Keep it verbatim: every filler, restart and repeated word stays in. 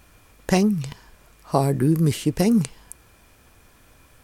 Peng, har du mykje peng?